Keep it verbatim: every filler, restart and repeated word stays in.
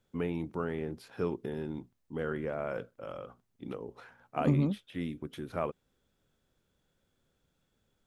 main brands, Hilton, Marriott, uh, you know, I H G, mm-hmm. which is Holiday